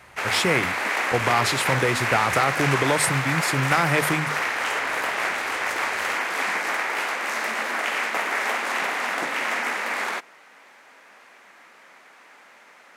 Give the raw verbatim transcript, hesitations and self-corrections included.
per se. Op basis van deze data kon de Belastingdienst een naheffing